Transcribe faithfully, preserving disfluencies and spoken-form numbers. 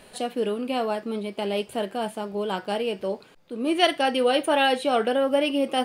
अशा फिरवून घ्यावात म्हणजे त्याला एकसारखा असा गोल आकार येतो। तुम्ही जर का दिवाळी फराळाची ऑर्डर वगैरे घेत